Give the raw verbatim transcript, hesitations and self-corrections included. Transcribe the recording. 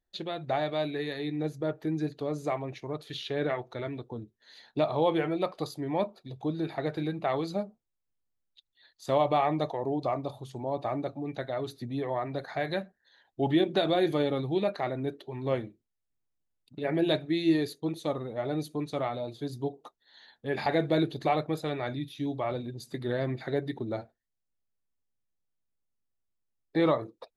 بقى الدعايه بقى اللي هي ايه، الناس بقى بتنزل توزع منشورات في الشارع والكلام ده كله. لا، هو بيعمل لك تصميمات لكل الحاجات اللي انت عاوزها، سواء بقى عندك عروض، عندك خصومات، عندك منتج عاوز تبيعه، عندك حاجه، وبيبدا بقى يفيرله لك على النت اونلاين. يعمل لك بيه سبونسر، اعلان سبونسر على الفيسبوك، الحاجات بقى اللي بتطلع لك مثلا على اليوتيوب، على الانستجرام، الحاجات دي كلها. ايه رايك؟